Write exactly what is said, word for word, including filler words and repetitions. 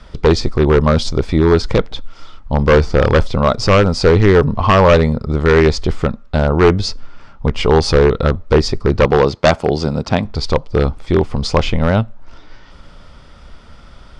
basically where most of the fuel is kept on both uh, left and right side. And so here I'm highlighting the various different uh, ribs, which also uh, basically double as baffles in the tank to stop the fuel from slushing around.